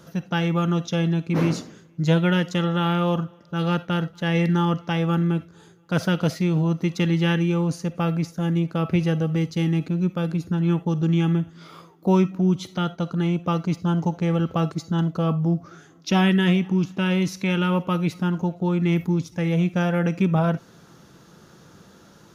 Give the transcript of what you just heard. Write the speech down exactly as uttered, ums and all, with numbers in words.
Taiwan और China के बीच झगड़ा चल रहा है और लगातार चाइना और ताइवान में कसाकसी होती चली जा रही है। उससे पाकिस्तानी काफ़ी ज़्यादा बेचैन है, क्योंकि पाकिस्तानियों को दुनिया में कोई पूछता तक नहीं। पाकिस्तान को केवल पाकिस्तान का अब्बू चाइना ही पूछता है, इसके अलावा पाकिस्तान को कोई नहीं पूछता। यही कारण है कि भारत